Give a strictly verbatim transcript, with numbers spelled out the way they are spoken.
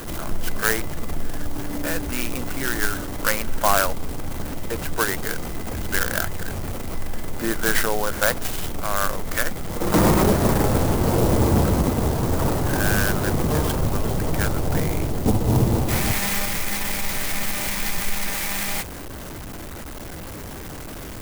Sounds great. And the interior rain file, it's pretty good. It's very accurate. The visual effects are okay. And let me just close the canopy.